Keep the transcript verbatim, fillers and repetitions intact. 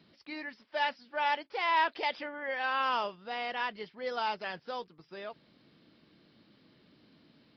Scooter's the fastest ride in town. Catch her. Oh, man, I just realized I insulted myself.